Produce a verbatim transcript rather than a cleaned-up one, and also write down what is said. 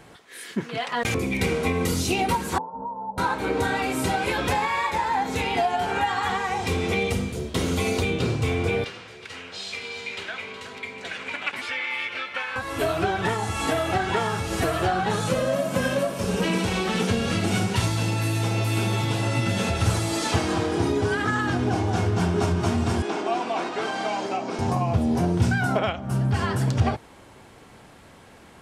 Yeah. And she was on the money, so you better treat her right. No, no, no, no, no, no, no, no, oh my good God, that was hard.